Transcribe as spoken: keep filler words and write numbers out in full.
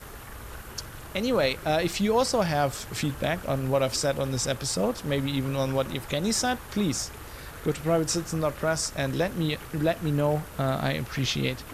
Anyway, uh, if you also have feedback on what I've said on this episode, maybe even on what Evgeny said, please go to private citizen dot press and let me let me know. Uh, I appreciate